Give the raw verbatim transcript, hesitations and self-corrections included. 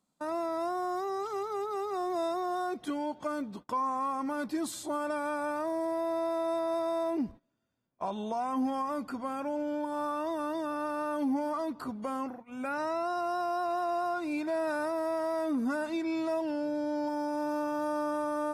قد قامت الصلاة الله أكبر الله أكبر لا إله إلا الله.